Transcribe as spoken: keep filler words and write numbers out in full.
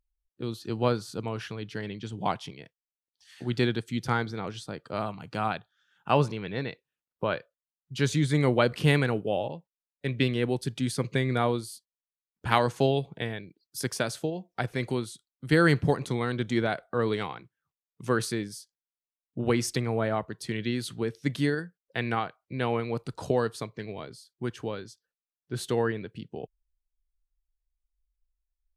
it was it was emotionally draining just watching it. We did it a few times, and I was just like, oh my god, I wasn't even in it. But just using a webcam and a wall and being able to do something that was powerful and successful, I think was very important to learn to do that early on versus wasting away opportunities with the gear and not knowing what the core of something was, which was the story and the people.